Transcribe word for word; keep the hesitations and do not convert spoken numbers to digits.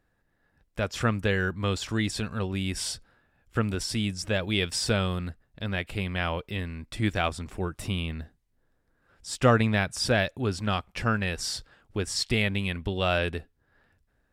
That's from their most recent release, From the Seeds That We Have Sown, and that came out in two thousand fourteen. Starting that set was Nocturnus with Standing in Blood.